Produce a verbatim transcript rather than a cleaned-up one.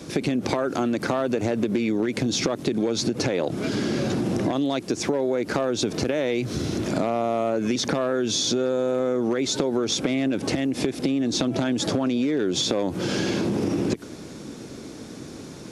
significant part on the car that had to be reconstructed was the tail. Unlike the throwaway cars of today, uh, these cars uh, raced over a span of ten, fifteen, and sometimes twenty years. So